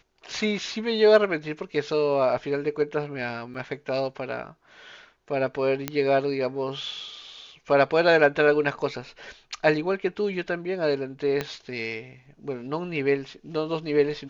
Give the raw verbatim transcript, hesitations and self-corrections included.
Sí, sí me llevo a arrepentir porque eso a, a final de cuentas me ha, me ha afectado para, para poder llegar, digamos, para poder adelantar algunas cosas. Al igual que tú, yo también adelanté este, bueno, no un nivel, no dos niveles,